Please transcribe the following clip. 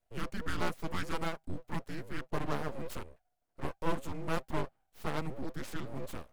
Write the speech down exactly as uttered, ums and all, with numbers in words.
यति बेला सबैजना ऊप्रति बेपरवाह हुन्छन् र अर्जुन मात्र सहानुभूतिशील हुन्छ।